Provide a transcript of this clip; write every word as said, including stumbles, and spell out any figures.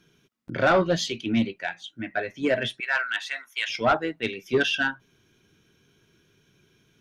Raudas y quiméricas, me parecía respirar una esencia suave, deliciosa.